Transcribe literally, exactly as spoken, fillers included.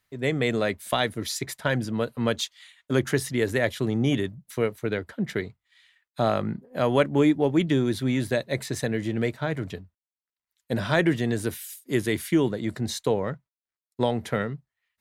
they made like five or six times as much electricity as they actually needed for, for their country. Um, uh, what we what we do is we use that excess energy to make hydrogen. And hydrogen is a, is a fuel that you can store long term.